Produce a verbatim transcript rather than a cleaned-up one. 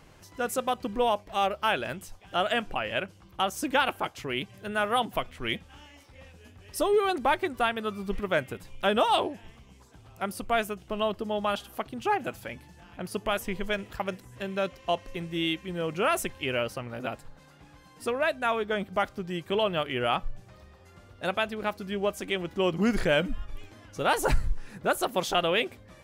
that's about to blow up our island, our empire, our cigar factory, and our rum factory. So we went back in time in order to prevent it. I know! I'm surprised that Monotimo managed to fucking drive that thing. I'm surprised he haven't, haven't ended up in the, you know, Jurassic era or something like that. So right now we're going back to the colonial era. And apparently we have to deal once again with Lord Windham. So that's a, that's a foreshadowing.